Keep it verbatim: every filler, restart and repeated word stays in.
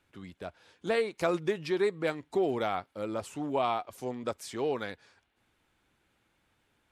Lei caldeggerebbe ancora eh, la sua fondazione?